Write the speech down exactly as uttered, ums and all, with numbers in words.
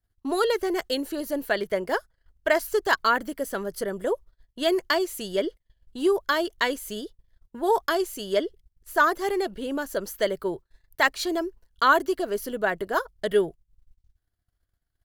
మూలధన ఇన్ఫ్యూజన్ ఫలితంగా ప్రస్తుత ఆర్థిక సంవత్సరంలో ఎన్ఐసీఎల్, యుఐఐసి, ఒఐసిఎల్ సాధారణ బీమా సంస్థలకు తక్షణం ఆర్థిక వెసులుబాటుగా రూ.